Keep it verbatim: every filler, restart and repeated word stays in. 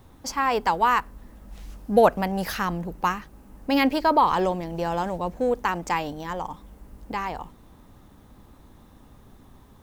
ใช่แต่ว่าบทมันมีคำถูกปะไม่งั้นพี่ก็บอกอารมณ์อย่างเดียวแล้วหนูก็พูดตามใจอย่างเงี้ยหรอได้หรอ